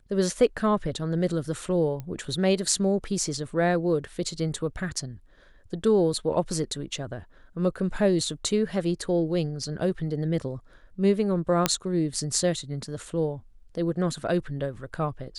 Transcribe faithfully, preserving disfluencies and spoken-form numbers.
There was a thick carpet on the middle of the floor, which was made of small pieces of rare wood fitted into a pattern. The doors were opposite to each other, and were composed of two heavy tall wings and opened in the middle, moving on brass grooves inserted into the floor. They would not have opened over a carpet.